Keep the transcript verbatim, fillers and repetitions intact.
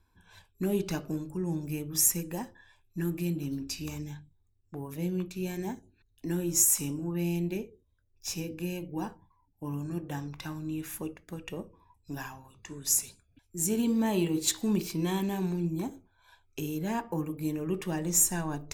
n'oyita ku nkulungo e Busega n'ogenda e Mityana. Bw'ova e Mityana n'oyisa e Mubende, Kyegeegwa, olwo n'odda mu tawuni y'e Fort Portal ng'awo otuuse. Ziri mayiro kikumi kinaana mu nnya era olugendo lutwala essaawa